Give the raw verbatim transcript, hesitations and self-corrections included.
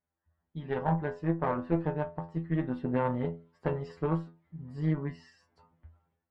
Il est remplacé par le secrétaire particulier de ce dernier, Stanisław Dziwisz.